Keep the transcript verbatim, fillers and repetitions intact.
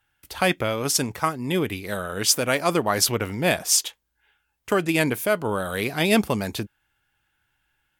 typos and continuity errors that I otherwise would have missed. Toward the end of February, I implemented